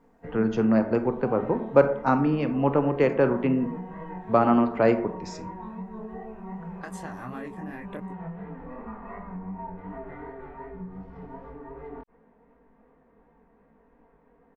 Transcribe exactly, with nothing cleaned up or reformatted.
এটার জন্য অ্যাপ্লাই করতে পারবো, বাট আমি মোটামুটি একটা রুটিন বানানোর ট্রাই করতেছি। আচ্ছা, আমার এখানে আরেকটা